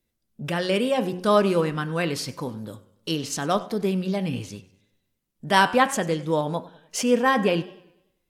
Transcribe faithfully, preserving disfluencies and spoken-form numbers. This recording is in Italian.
Galleria Vittorio Emanuele secondo, il salotto dei milanesi. Da Piazza del Duomo si irradia il